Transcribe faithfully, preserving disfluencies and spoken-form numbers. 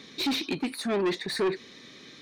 Хих идэж суун гэж төсөөл